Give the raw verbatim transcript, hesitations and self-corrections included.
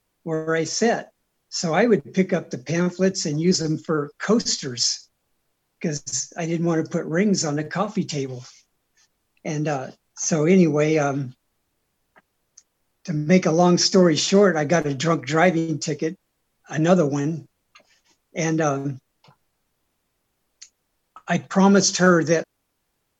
where I sit. So I would pick up the pamphlets and use them for coasters because I didn't want to put rings on the coffee table. And uh, so anyway, um, to make a long story short, I got a drunk driving ticket, another one. And um, I promised her that